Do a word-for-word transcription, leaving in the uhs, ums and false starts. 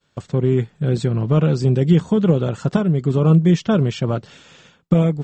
رفتار زیان‌آور زندگی خود را در خطر می‌گذارند بیشتر می‌شود.